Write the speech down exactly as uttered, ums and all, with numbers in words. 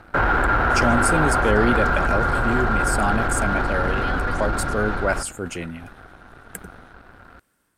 Johnson is buried at the Elkview Masonic Cemetery in Clarksburg, West Virginia.